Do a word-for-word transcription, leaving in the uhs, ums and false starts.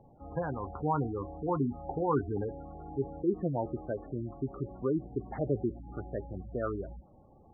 ten or twenty or forty cores in it, with Ethernet affecting, we could raise the petabits per second area.